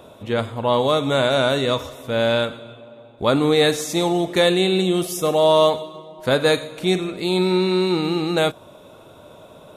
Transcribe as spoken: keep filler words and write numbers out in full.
جهر وما يخفى ونيسرك لليسرى فذكر إن